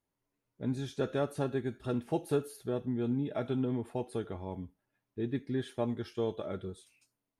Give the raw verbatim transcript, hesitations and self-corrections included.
Wenn sich der derzeitige Trend fortsetzt, werden wir nie autonome Fahrzeuge haben, lediglich ferngesteuerte Autos.